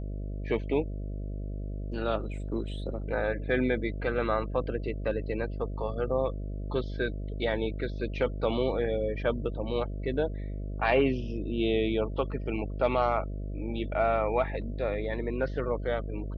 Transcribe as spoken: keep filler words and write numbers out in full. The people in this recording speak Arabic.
شفتوا؟ لا مش شفتوش الصراحة. يعني الفيلم بيتكلم عن فترة الثلاثينات في القاهرة. قصة يعني قصة شاب طموح، شاب طموح كده، عايز ي- يرتقي في المجتمع، يبقى واحد يعني من الناس الرافعة في المجتمع.